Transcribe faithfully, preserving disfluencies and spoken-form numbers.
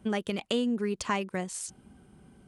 like an angry tigress.